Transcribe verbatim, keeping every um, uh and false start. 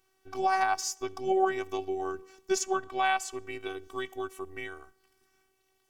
glass, the glory of the Lord. This word glass would be the Greek word for mirror.